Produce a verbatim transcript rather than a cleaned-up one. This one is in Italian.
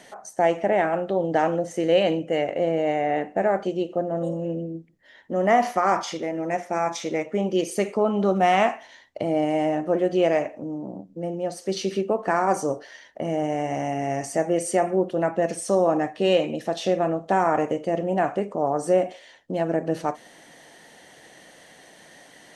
stai creando un danno silente, eh, però ti dico, non, non è facile, non è facile. Quindi secondo me, eh, voglio dire, mh, nel mio specifico caso, eh, se avessi avuto una persona che mi faceva notare determinate cose, mi avrebbe fatto